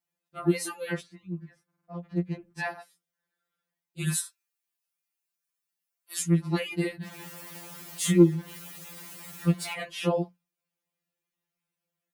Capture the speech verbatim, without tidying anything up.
The reason we are seeing this uptick in death is, is related to potential